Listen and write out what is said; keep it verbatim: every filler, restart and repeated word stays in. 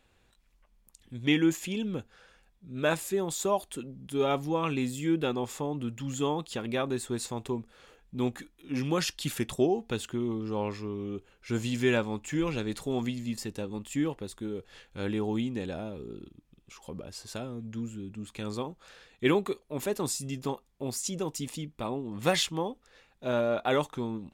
Mais le film m'a fait en sorte d'avoir les yeux d'un enfant de douze ans qui regarde S O S Fantôme. Donc moi je kiffais trop parce que genre je, je vivais l'aventure, j'avais trop envie de vivre cette aventure parce que euh, l'héroïne elle a, euh, je crois bah c'est ça, hein, douze quinze ans. Et donc en fait on, s'ident- on s'identifie pardon, vachement euh, alors qu'on